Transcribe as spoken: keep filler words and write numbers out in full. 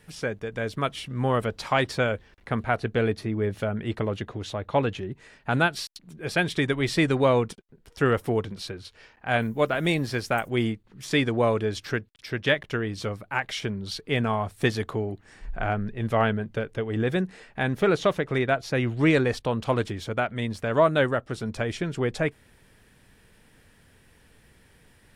said that there's much more of a tighter compatibility with um, ecological psychology, and that's essentially that we see the world through affordances. And what that means is that we see the world as tra- trajectories of actions in our physical um, environment that, that we live in. And philosophically, that's a realist ontology. So that means there are no representations. We're taking